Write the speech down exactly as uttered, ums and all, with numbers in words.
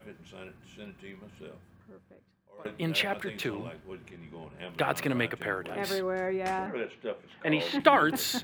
and send it, send it to you myself. Perfect. Or in I, chapter I two, like, what, can you go on God's going to make a paradise. Everywhere, yeah. That stuff is and he starts